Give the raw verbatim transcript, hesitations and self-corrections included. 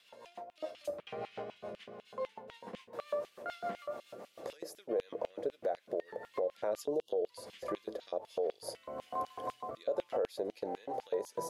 Place the rim onto the backboard while passing the bolts through the top holes. The other person can then place a